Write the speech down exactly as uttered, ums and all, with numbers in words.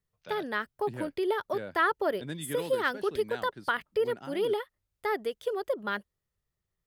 ତା that. ନାକ Yeah, ଖୁଣ୍ଟିଲା ଓ yeah. ତାପରେ And then you get ସେହି older, especially ଆଙ୍ଗୁଠିକୁ now, ତା 'cause ପାଟିରେ when I was, ପୁରେଇଲା, ତା ଦେଖି ମୋତେ ବାନ୍ତି